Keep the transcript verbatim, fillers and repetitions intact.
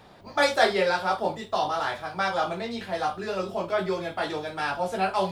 ไม่ใจเย็นแล้วครับผมติดต่อมาหลายครั้งมากแล้วมันไม่มีใครรับเรื่องแล้วทุกคนก็โยนกันไปโยนกันมาเพราะฉะนั้นเอา